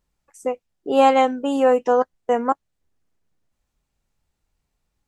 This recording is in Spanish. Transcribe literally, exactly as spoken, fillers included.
y el envío y todo lo demás.